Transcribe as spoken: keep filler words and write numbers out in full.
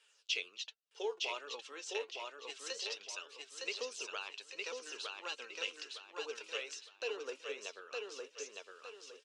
Changed. Poured water over his head and cinched himself. Nicholas arrived at the governor's rather late, but with the phrase, better late than never. Better late than never.